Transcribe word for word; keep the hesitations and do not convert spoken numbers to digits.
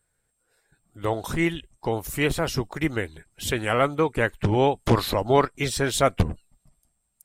Don Gil confiesa su crimen, señalando que actuó por su amor insensato.